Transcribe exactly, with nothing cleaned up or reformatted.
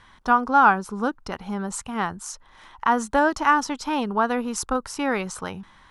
Danglars looked at him askance, as though to ascertain whether he spoke seriously.